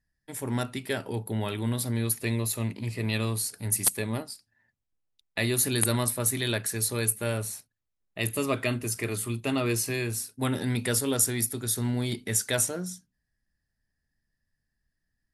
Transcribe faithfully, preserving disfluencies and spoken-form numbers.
Informática o como algunos amigos tengo son ingenieros en sistemas, a ellos se les da más fácil el acceso a estas, a estas vacantes que resultan a veces, bueno, en mi caso las he visto que son muy escasas.